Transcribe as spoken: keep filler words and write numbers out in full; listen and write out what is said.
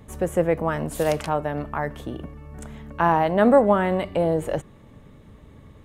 specific ones that I tell them are key. Uh, number one is a